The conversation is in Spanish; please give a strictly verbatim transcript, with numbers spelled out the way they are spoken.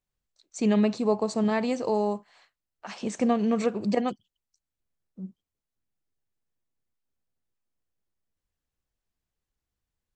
Si no me equivoco, son Aries o... Ay, es que no, no, recu- ya no...